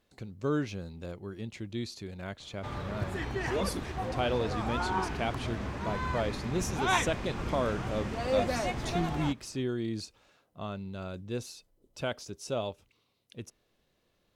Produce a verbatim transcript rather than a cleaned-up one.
conversion that we're introduced to in Acts chapter nine. The title, as you mentioned, is Captured by Christ. And this is the second part of a two-week series on uh, this text itself. It's